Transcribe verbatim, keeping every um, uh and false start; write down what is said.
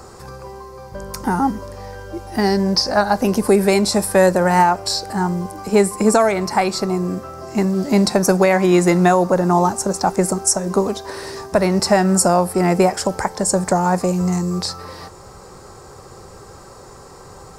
Um, and uh, I think if we venture further out, um, his, his orientation in, in, in terms of where he is in Melbourne and all that sort of stuff isn't so good. But in terms of, you know, the actual practice of driving and